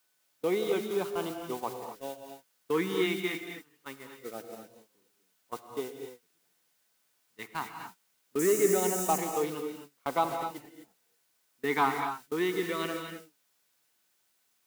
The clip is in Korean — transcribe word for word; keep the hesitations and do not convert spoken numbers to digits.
너희 열두의 하나님 여호와께서 너희에게 땅에 들어가지 어떻게 내가 너희에게 명하는 말을 너희는 가감하지. 내가 너희에게 명하는